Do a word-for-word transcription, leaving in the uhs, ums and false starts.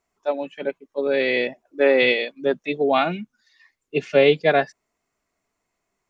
gusta mucho el equipo de, de, de Tijuana y Faker.